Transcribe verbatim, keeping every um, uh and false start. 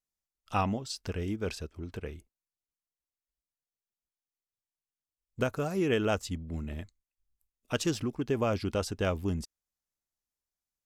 Amos trei, versetul trei. Dacă ai relații bune, acest lucru te va ajuta să te avânți.